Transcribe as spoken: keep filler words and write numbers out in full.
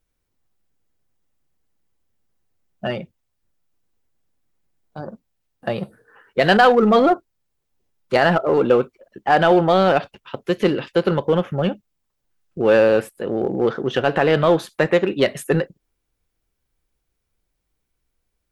ايوه ايوه ايوه. يعني انا اول مره، يعني انا أول لو انا اول مره رحت حطيت ال... حطيت المكرونه في الميه و... و... وشغلت عليها النار وسبتها تغلي، يعني استنى.